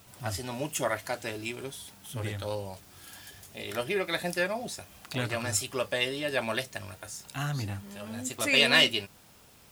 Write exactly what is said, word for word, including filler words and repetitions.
uh-huh. haciendo mucho rescate de libros, sobre Bien. todo eh, los libros que la gente no usa. Claro, ya una enciclopedia ya molesta en una casa. Ah, mira. O sea, una enciclopedia sí. nadie tiene.